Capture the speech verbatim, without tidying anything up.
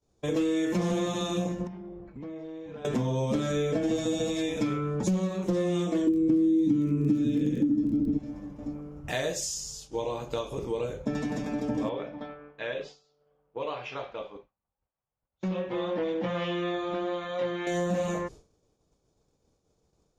Mi fa mi re do re mi sol fa mi re اس وراها تاخذ ورا هو اس وراها ايش راح تاخذ؟ صل فا مي فا